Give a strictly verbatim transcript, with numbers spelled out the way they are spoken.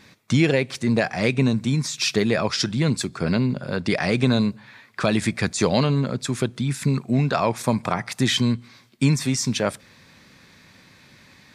direkt in der eigenen Dienststelle auch studieren zu können, die eigenen Qualifikationen zu vertiefen und auch vom Praktischen ins Wissenschaft